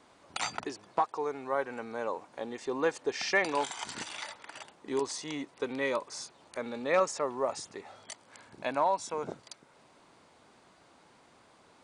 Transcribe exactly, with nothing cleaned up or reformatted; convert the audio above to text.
is buckling right in the middle, and if you lift the shingle you'll see the nails, and the nails are rusty. And also